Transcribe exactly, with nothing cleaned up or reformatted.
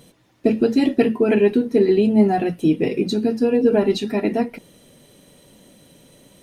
Per poter percorrere tutte le linee narrative, il giocatore dovrà rigiocare daccapo